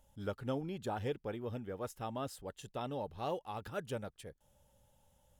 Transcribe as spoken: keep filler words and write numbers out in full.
લખનૌની જાહેર પરિવહન વ્યવસ્થામાં સ્વચ્છતાનો અભાવ આઘાતજનક છે.